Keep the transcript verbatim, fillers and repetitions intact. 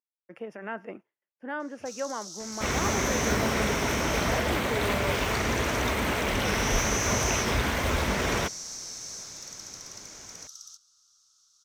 a kiss or nothing. So now I'm just like, yo, mom, my mom.